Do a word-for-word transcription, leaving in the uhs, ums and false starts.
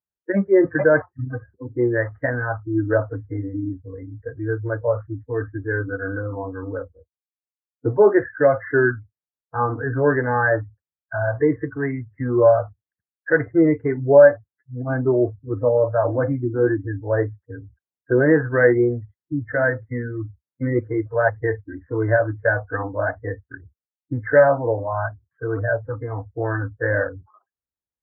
I think the introduction is something that cannot be replicated easily because there's might be some sources there that are no longer with us. The book is structured, um, is organized, uh, basically to uh, try to communicate what Wendell was all about, what he devoted his life to. So in his writings, he tried to communicate Black history. So we have a chapter on Black history. He traveled a lot, so we have something on foreign affairs.